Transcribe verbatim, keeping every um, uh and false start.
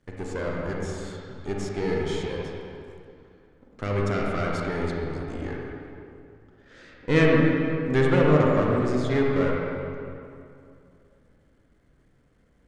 Check this out. It's it's scary as shit. Probably top five scariest movies of the year. And there's been a lot of fun movies this year, but